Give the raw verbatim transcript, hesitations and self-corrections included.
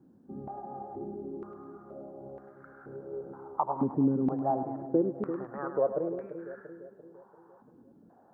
Από μεσημέρο Μεγάλης Πέμπτης, εννέα του Απρίλη,